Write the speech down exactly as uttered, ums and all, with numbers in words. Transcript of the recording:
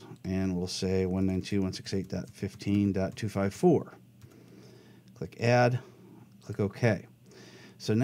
and we'll say one ninety-two dot one sixty-eight dot fifteen dot two fifty-four. Click Add, click OK.